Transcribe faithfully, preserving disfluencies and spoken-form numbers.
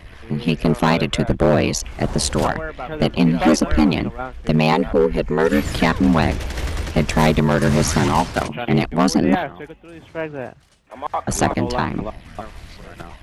He confided to the boys at the store that, in his opinion, the man who had murdered Captain Wegg had tried to murder his son also, and it wasn't a second time.